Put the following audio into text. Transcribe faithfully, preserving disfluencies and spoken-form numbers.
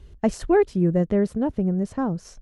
I swear to you that there is nothing in this house.